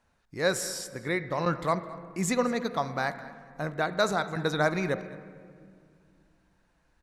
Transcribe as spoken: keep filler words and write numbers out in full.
Yes, the great Donald Trump. Is he going to make a comeback? And if that does happen, does it have any rep